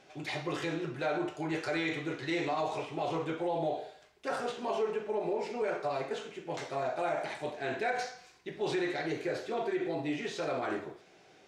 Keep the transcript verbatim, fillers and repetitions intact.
وتحب الخير للبلاد وتقول لي قريت ودرت لينا وخرجت ماجور دي برومون. انت خرجت ماجور دي برومون شنو هي القرايه؟ كاسكو تي بونس القرايه؟ القرايه تحفظ ان تاكست يبوزي لك عليه كاستيون تريبوندي جي السلام عليكم.